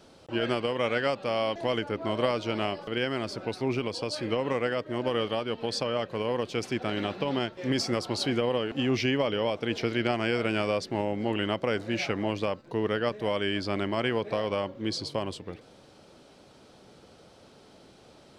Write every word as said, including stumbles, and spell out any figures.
Jedna dobra regata, kvalitetno odrađena, vrijeme nas je poslužilo sasvim dobro, regatni odbor je odradio posao jako dobro, čestitam i na tome. Mislim da smo svi dobro i uživali ova tri četiri dana jedrenja, da smo mogli napraviti više možda koju regatu, ali i zanemarivo, tako da mislim stvarno super.